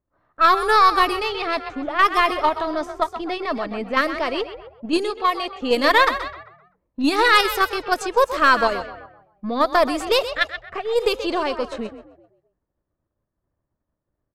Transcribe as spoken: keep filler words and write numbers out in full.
आउन अगाडि नै यहाँ ठुला गाडी अटाउन सकिँदैन भन्ने जानकारी दिनुपर्ने थिएन र? यहाँ आइसकेपछि पो थाहा भयो। म त रिसले आँखै देखिरहेको छु।